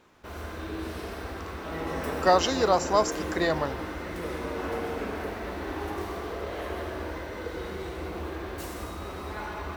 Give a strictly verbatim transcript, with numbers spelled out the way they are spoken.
покажи ярославский кремль